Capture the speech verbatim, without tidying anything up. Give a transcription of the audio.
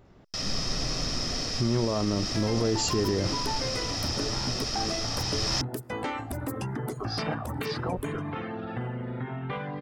Милана, новая серия.